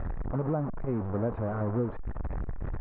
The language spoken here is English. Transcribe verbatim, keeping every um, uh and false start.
on a blank page of a letter I wrote